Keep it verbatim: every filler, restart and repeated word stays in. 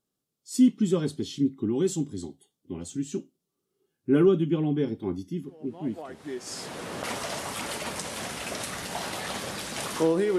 si plusieurs espèces chimiques colorées sont présentes dans la solution. La loi de Beer-Lambert étant additive, on peut y faire.